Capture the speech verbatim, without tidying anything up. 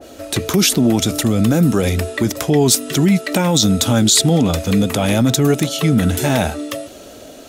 to push the water through a membrane with pores three thousand times smaller than the diameter of a human hair.